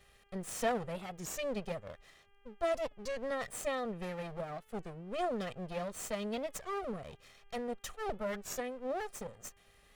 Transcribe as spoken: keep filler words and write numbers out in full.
and so they had to sing together. But it did not sound very well, for the real nightingale sang in its own way, and the toy bird sang waltzes.